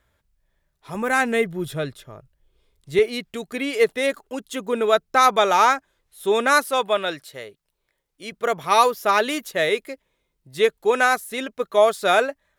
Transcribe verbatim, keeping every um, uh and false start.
हमरा नहि बूझल छल जे ई टुकड़ी एतेक उच्च गुणवत्ताबला सोनासँ बनल छैक। ई प्रभावशाली छैक जे कोना शिल्प कौशल